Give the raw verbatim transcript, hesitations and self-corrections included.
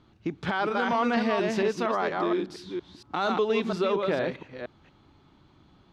He patted him on the head and said, it's all right, dudes. Unbelief is okay.